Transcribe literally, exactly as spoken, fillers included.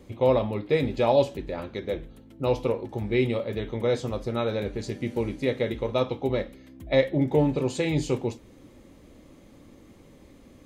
Nicola Molteni, già ospite anche del nostro convegno e del congresso nazionale dell'F S P Polizia, che ha ricordato come è un controsenso costituzionale